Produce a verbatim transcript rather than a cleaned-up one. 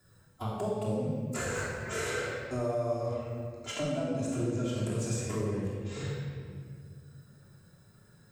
A potom uh, štandardné sterilizačné procesy provedení.